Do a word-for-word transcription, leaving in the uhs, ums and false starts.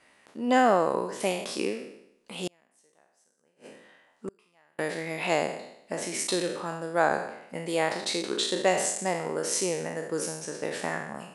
"No, thank you," he answered absently, looking out over her head as he stood upon the rug in the attitude which the best men will assume in the bosoms of their family.